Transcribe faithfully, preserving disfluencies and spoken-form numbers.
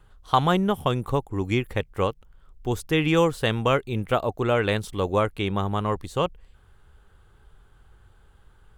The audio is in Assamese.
সামান্য সংখ্যক ৰোগীৰ ক্ষেত্ৰত, পষ্টেৰিয়ৰ চেম্বাৰ ইন্ট্ৰাঅকুলাৰ লেন্স লগোৱাৰ কেইমাহমানৰ পিছত